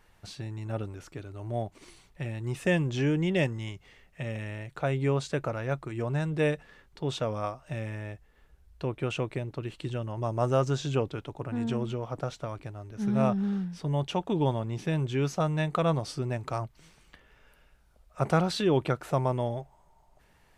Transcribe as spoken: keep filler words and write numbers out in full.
話になるんですけれども、えー、にせんじゅうにねんに、えー、開業してから約よねんで当社は、えー東京証券取引所の、まあ、マザーズ市場というところに上場を果たしたわけなんですが、うんうんうん、その直後のにせんじゅうさんねんからの数年間、新しいお客様の